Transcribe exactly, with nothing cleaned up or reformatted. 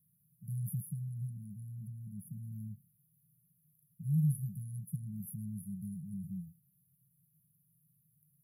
What is the God telling you things you don't know him?